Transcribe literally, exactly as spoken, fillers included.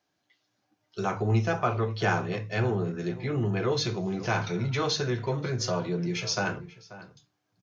La comunità parrocchiale è una delle più numerose comunità religiose del comprensorio diocesano.